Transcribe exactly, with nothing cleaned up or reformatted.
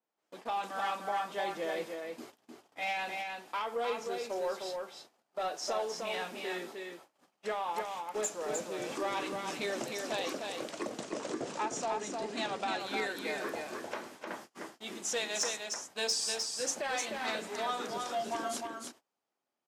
We call him around the barn J J. And, and I raised I this horse, horse, but sold, but sold him, him to, to Josh, Josh Withrow, who's riding right here at this tape. I sold, I sold him to him about a year ago. ago. You can see this, this, this, this, this stallion has loads of forearms.